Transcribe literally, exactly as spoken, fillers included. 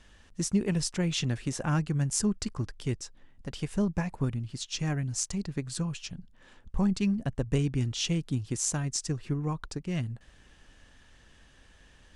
This new illustration of his argument so tickled Kit that he fell backward in his chair in a state of exhaustion. Pointing at the baby and shaking his sides till he rocked again.